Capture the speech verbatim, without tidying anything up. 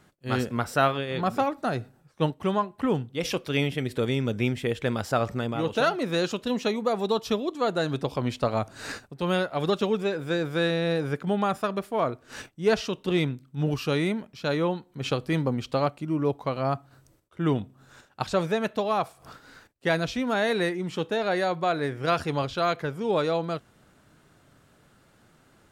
מאסר... מאסר על תנאי. כלומר, כלום. יש שוטרים שמסתובבים עם מדים שיש להם מאסר על תנאי מעל ראשם? יותר מזה, יש שוטרים שהיו בעבודות שירות ועדיין בתוך המשטרה. זאת אומרת, עבודות שירות זה, זה, זה, זה כמו מאסר בפועל. יש שוטרים מורשעים שהיום משרתים במשטרה כאילו לא קרה כלום. עכשיו זה מטורף. כי האנשים האלה, אם שוטר היה בא לאזרח עם הרשעה כזו, היה אומר...